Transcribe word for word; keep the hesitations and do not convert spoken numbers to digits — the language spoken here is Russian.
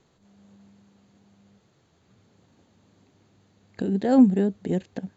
когда умрет берта